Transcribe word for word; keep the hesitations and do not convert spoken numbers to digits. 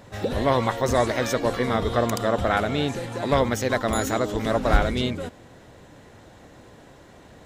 اللهم احفظها بحفظك واكرمها بكرمك يا رب العالمين. اللهم اسعدك كما اسعدتهم يا رب العالمين.